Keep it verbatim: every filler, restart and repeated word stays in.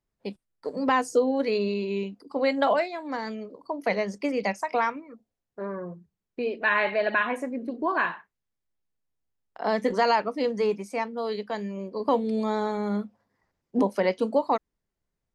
Thì cũng Basu thì cũng không đến nỗi, nhưng mà cũng không phải là cái gì đặc sắc lắm. Ừ. Thì bà về là bà hay xem phim Trung Quốc à? Ờ, thực ra là có phim gì thì xem thôi, chứ còn cũng không uh, buộc phải là Trung Quốc hoặc